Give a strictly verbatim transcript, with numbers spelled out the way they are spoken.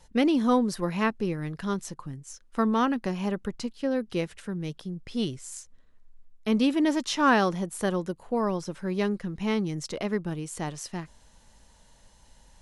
Many homes were happier in consequence, for Monica had a particular gift for making peace, and even as a child had settled the quarrels of her young companions to everybody's satisfaction.